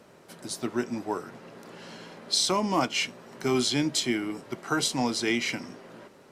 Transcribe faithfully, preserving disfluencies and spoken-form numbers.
is the written word. So much goes into the personalization